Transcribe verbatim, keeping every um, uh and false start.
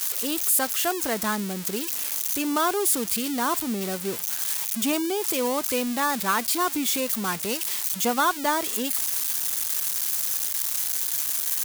એક સક્ષમ પ્રધાનમંત્રી તિમ્મારુસુથી લાભ મેળવ્યો, જેમને તેઓ તેમના રાજ્યાભિષેક માટે જવાબદાર એક